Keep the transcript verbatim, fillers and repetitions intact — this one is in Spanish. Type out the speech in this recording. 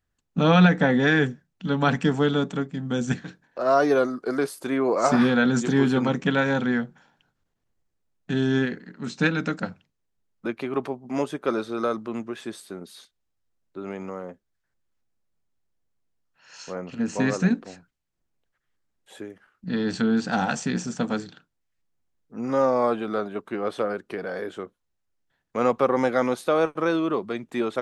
No, la cagué. Lo marqué fue el otro, que imbécil. Ay, era el, el estribo. Sí, Ah, era el yo estribo, puse yo un... marqué la de arriba. Eh, usted le toca. ¿De qué grupo musical es el álbum Resistance? Dos mil nueve. Bueno, póngale, Resistant. póngale. Sí. Eso es. Ah, sí, eso está fácil. No, yo, la, yo que iba a saber qué era eso. Bueno, perro, me ganó esta vez re duro. veintidós